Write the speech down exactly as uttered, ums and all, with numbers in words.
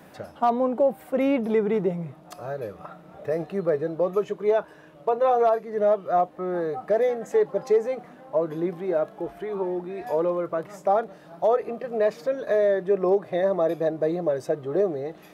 हम उनको free delivery देंगे। अरे वाह, थैंक यू भाईजान, बहुत बहुत शुक्रिया। पंद्रह हज़ार की जनाब आप करें इनसे परचेजिंग और डिलीवरी आपको फ्री होगी ऑल ओवर पाकिस्तान। और इंटरनेशनल जो लोग हैं हमारे बहन भाई हमारे साथ जुड़े हुए हैं,